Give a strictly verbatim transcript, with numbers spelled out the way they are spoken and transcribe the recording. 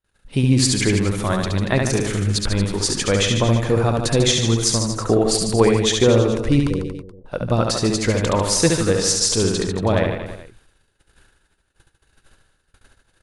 He used to dream of finding an exit from his painful situation by cohabitation with some coarse, boyish girl of the people, but his dread of syphilis stood in the way.